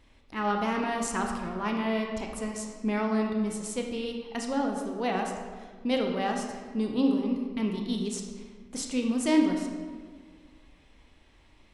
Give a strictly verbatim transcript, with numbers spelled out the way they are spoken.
Alabama, South Carolina, Texas, Maryland, Mississippi, as well as the West, Middle West, New England, and the East, the stream was endless.